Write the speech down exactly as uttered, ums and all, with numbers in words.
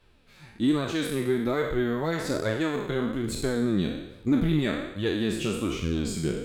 И начальник мне говорит, давай прививайся, а я вот прям принципиально нет. Например, я, я сейчас точно не о себе.